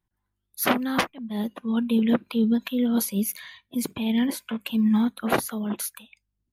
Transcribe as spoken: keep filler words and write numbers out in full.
Soon after birth, Ward developed tuberculosis; his parents took him north of Sault Ste.